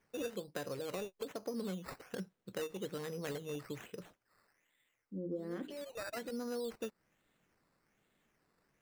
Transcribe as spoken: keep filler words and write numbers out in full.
es de un perro, la verdad los sapos no me gustan, me parece que son animales muy sucios. Ya. Sí, la verdad que no me gusta.